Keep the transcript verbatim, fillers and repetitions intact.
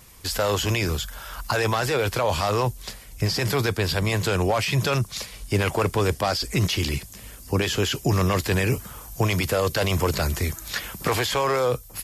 Estados Unidos, además de haber trabajado en centros de pensamiento en Washington y en el Cuerpo de Paz en Chile. Por eso es un honor tener un invitado tan importante. Profesor